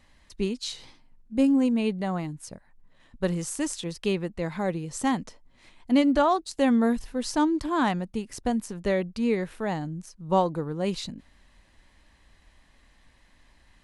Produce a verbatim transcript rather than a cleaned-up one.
speech, Bingley made no answer, but his sisters gave it their hearty assent, and indulged their mirth for some time at the expense of their dear friend's vulgar relation.